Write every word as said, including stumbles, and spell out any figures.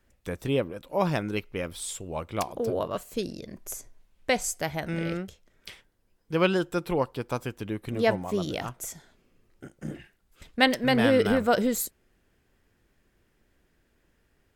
Det är trevligt. Och Henrik blev så glad. Åh, vad fint. Bästa Henrik. Mm. Det var lite tråkigt att inte du kunde jag komma. Jag vet. Men, men, men hur... hur, hur, hur